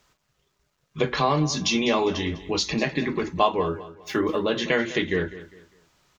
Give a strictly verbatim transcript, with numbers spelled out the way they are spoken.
The Khan's genealogy was connected with Babur through a legendary figure.